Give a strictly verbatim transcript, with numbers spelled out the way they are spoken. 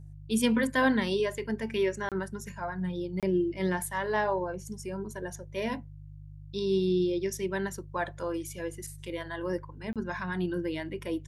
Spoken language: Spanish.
Y siempre estaban ahí, hace cuenta que ellos nada más nos dejaban ahí en el, en la sala o a veces nos íbamos a la azotea y ellos se iban a su cuarto y si a veces querían algo de comer, pues bajaban y nos veían de que ahí